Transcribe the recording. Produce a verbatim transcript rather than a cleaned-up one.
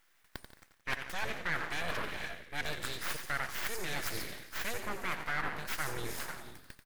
Aquele papel era de se para si mesmo, sem completar o pensamento.